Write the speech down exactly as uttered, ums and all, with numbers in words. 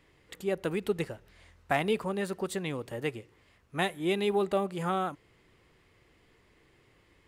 किया तभी तो दिखा। पैनिक होने से कुछ नहीं होता है। देखिए मैं ये नहीं बोलता हूँ कि हाँ